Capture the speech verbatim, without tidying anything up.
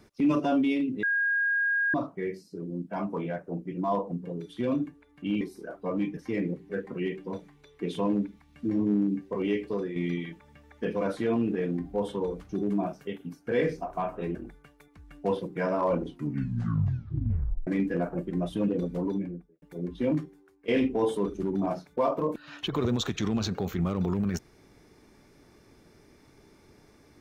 sino también eh, que es un campo ya confirmado con producción y actualmente tienen los tres proyectos que son un proyecto de perforación del pozo Churumas equis tres, aparte del pozo que ha dado el estudio, la confirmación de los volúmenes de producción, el pozo Churumas cuatro. Recordemos que Churumas se confirmaron volúmenes